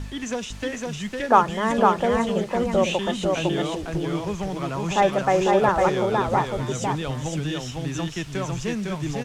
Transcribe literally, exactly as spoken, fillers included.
Ils achetaient du cannabis dans lequel ils ont cartouché pour le revendre à la recherche. Bien mené en Vendée, les enquêteurs viennent de démanteler